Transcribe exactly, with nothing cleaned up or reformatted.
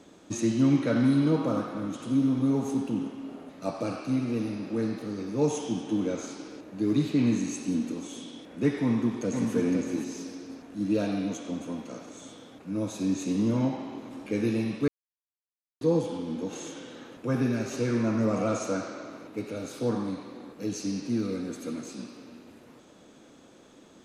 Enseñó un camino para construir un nuevo futuro a partir del encuentro de dos culturas de orígenes distintos, de conductas diferentes y de ánimos confrontados. Nos enseñó que del encuentro de dos mundos puede nacer una nueva raza que transforme el sentido de nuestra nación.